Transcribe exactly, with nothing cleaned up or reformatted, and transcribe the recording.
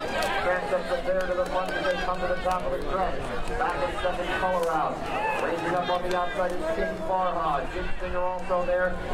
Transcend from there to the front as they come to the top of the stretch. Back in second, Colorado. Racing up on the outside is King Farhad. Jim Singer also there.